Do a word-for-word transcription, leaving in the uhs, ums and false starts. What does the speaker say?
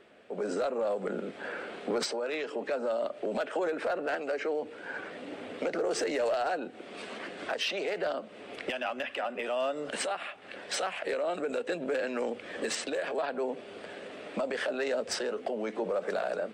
وبالذره وبال... وبالصواريخ وكذا، ومدخول الفرد عنده شو مثل روسيا واقل. هالشيء هذا يعني عم نحكي عن ايران. صح صح ايران بدها تنتبه انه السلاح وحده ما بيخليها تصير قوه كبرى في العالم.